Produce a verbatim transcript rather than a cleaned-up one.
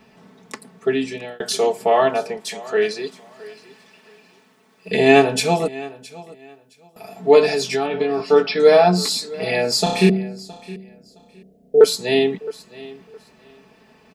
Pretty generic so far, nothing too crazy. And until the, and until the uh, what has Johnny been referred to as? And some people, first name,